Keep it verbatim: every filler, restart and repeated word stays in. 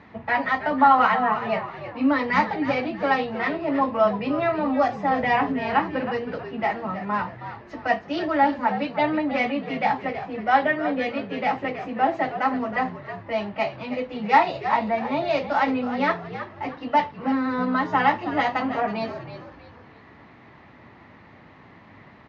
kan atau bawaan rakyat, di mana terjadi kelainan hemoglobin yang membuat sel darah merah berbentuk tidak normal, seperti gula sabit, dan menjadi tidak fleksibel dan menjadi tidak fleksibel serta mudah lengket. Yang ketiga adanya yaitu anemia akibat masalah kesehatan kronis.